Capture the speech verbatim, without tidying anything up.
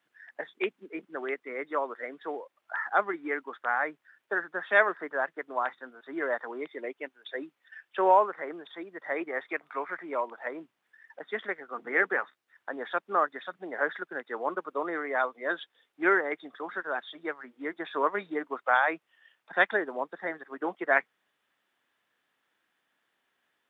it's eating, eating away at the edge all the time. So every year goes by, there's, there's several feet of that getting washed into the sea, or right away, if you like, into the sea. So all the time, the sea, the tide is getting closer to you all the time. It's just like a conveyor belt. And you're sitting or you're sitting in your house looking at your window, but the only reality is you're edging closer to that sea every year. Just so every year goes by, particularly the winter times, if we don't get that